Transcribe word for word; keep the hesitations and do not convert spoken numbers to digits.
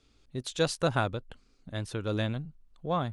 "It's just a habit," answered Olenin. "Why?"